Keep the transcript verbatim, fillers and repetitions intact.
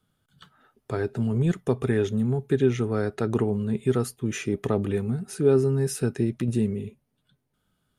Поэтому мир по-прежнему переживает огромные и растущие проблемы, связанные с этой эпидемией.